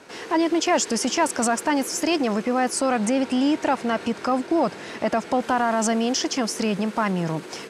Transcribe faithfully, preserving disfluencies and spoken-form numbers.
Они отмечают, что сейчас казахстанец в среднем выпивает сорок девять литров напитков в год. Это в полтора раза меньше, чем в среднем по миру.